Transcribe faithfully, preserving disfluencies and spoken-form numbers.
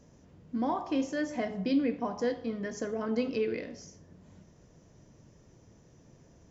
More cases have been reported in the surrounding areas.